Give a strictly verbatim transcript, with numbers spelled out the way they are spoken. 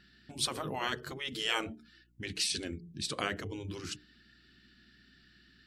Bu sefer o ayakkabıyı giyen bir kişinin işte ayakkabının duruş